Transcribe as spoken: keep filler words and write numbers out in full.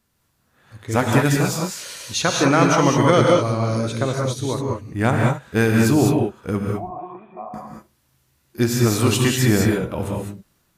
Okay. Sagt dir das was? Ich habe den Namen schon mal gehört, aber ich kann das nicht zuordnen. Ja, ja. Äh, so. Äh, ist, so steht es hier auf, auf